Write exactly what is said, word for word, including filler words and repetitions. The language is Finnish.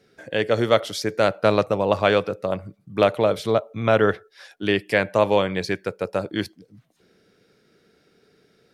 eikä hyväksy sitä, että tällä tavalla hajotetaan Black Lives Matter-liikkeen tavoin, niin sitten tätä yht-